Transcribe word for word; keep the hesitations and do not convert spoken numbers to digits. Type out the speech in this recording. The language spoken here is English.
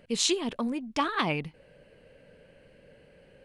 if she had only died.